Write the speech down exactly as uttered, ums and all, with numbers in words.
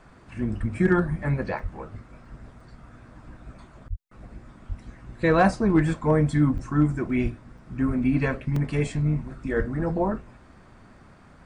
between the computer and the D A C board. Okay, lastly, we're just going to prove that we do indeed have communication with the Arduino board.